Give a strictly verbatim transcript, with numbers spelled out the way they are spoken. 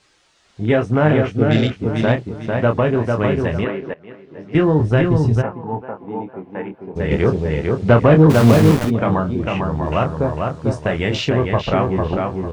Я знаю, я что знаю, великий царь, царь добавил свои заметки, сделал записи заслугов великой царицы, добавил добавил и командующего Маларка и стоящего по правую руку